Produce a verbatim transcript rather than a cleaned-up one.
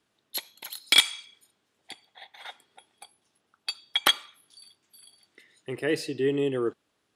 In case you do need to